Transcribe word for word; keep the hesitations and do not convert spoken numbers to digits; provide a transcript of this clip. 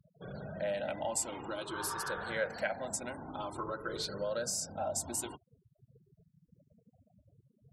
and I'm also a graduate assistant here at the Kaplan Center uh, for Recreation and Wellness, uh, specifically